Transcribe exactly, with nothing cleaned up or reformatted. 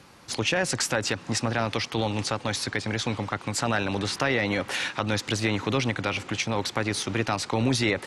Случается, кстати, несмотря на то, что лондонцы относятся к этим рисункам как к национальному достоянию. Одно из произведений художника даже включено в экспозицию Британского музея.